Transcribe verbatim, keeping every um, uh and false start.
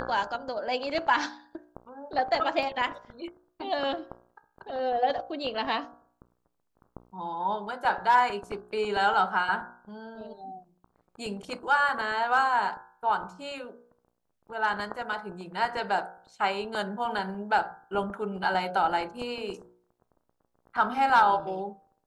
กว่ากำหนดอะไรอย่างนี้หรือเปล่าแล้วแต่ประเทศนะเออเออแล้วคุณหญิงล่ะคะอ๋อเมื่อจับได้อีกสิบปีแล้วเหรอคะอืมหญิงคิดว่านะว่าก่อนที่เวลานั้นจะมาถึงหญิงน่าจะแบบใช้เงินพวกนั้นแบบลงทุนอะไรต่ออะไรที่ทำให้เรา